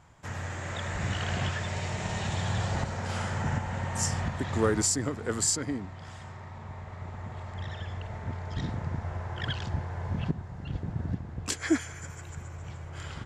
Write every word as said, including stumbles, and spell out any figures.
It's the greatest thing I've ever seen.